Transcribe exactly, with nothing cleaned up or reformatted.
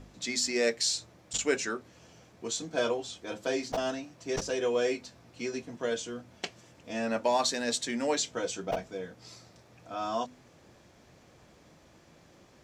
G C X switcher with some pedals. Got a Phase ninety, T S eight oh eight, Keeley compressor, and a Boss N S two noise suppressor back there. Uh,